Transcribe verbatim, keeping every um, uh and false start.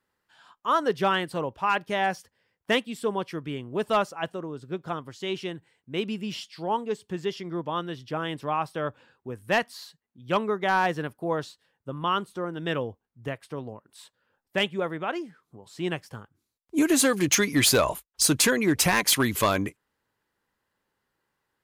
On the Giants Huddle podcast, thank you so much for being with us. I thought it was a good conversation. Maybe the strongest position group on this Giants roster with vets, younger guys, and of course, the monster in the middle, Dexter Lawrence. Thank you, everybody. We'll see you next time. You deserve to treat yourself, so turn your tax refund